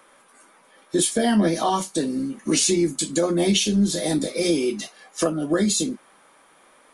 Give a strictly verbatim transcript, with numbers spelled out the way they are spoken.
His family often received donations and aid from the racing.